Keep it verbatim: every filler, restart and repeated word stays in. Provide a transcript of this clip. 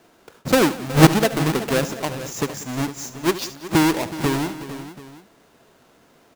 So, would you like to make a guess of the six leads? Which two of three